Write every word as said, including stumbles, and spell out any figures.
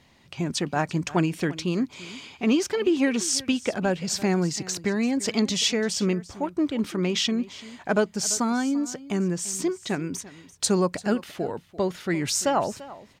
cancer back in twenty thirteen, and he's going to be here to speak about his family's experience and to share some important information about the signs and the symptoms to look out for, both for yourself